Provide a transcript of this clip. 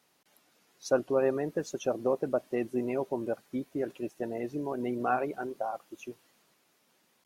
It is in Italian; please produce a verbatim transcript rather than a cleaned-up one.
Saltuariamente il sacerdote battezza i neoconvertiti al cristianesimo nei mari antartici.